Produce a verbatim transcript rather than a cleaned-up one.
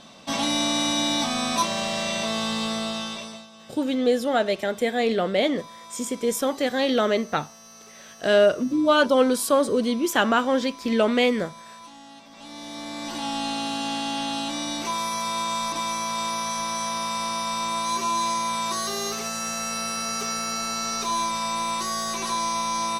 Trouve une maison avec un terrain, il l'emmène. Si c'était sans terrain, il l'emmène pas. Euh, moi, dans le sens, au début, ça m'arrangeait qu'il l'emmène.